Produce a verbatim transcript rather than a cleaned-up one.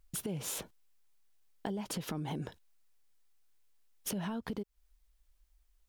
What's this? A letter from him. So how could it...